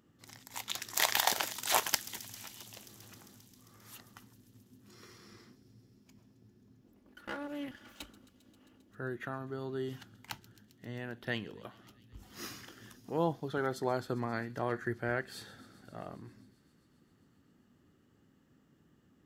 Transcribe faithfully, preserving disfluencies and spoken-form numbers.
Connie, Fairy Charm ability, and a Tangela. Well, looks like that's the last of my Dollar Tree packs. Um,